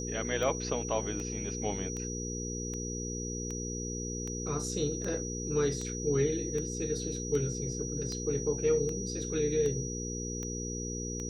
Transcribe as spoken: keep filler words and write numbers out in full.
é a melhor opção, talvez, assim, nesse momento. Ah, sim, é, mas, tipo, ele, ele seria a sua escolha, assim, se eu pudesse escolher qualquer um, você escolheria ele.